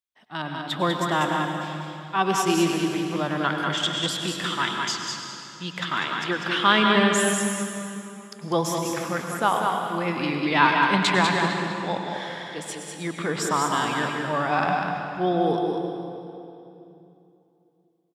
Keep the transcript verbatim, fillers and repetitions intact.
um, towards that. Obviously, even people that are not Christian, just be kind. Be kind. Your kindness will speak for itself. The way that you react, interact with people, just your persona, your aura will